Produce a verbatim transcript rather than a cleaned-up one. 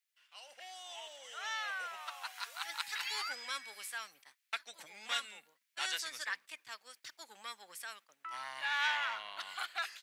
오호. 탁구 공만 보고 싸웁니다. 탁구 공만 보고. 효연 선수 라켓하고 탁구 공만 보고 싸울 겁니다. 아.